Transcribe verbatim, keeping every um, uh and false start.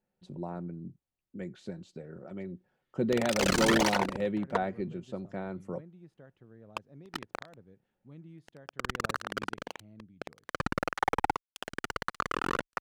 lineman makes sense there. I mean, could they have a goal line heavy package of some kind for a... When do you start to realize, and maybe it's part of it, when do you start to realize that music can be joyful?